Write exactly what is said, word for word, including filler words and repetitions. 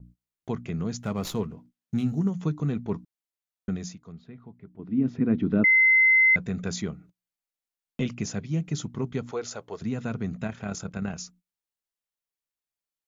Porque no estaba solo. Ninguno fue con él por y consejo que podría ser ayudado a la tentación. El que sabía que su propia fuerza podría dar ventaja a Satanás,